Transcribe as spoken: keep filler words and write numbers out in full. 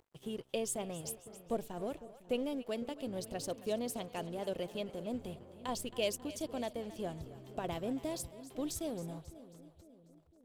Elegir esa N E S. Por favor, tenga en cuenta que nuestras opciones han cambiado recientemente, así que escuche con atención. Para ventas, pulse uno.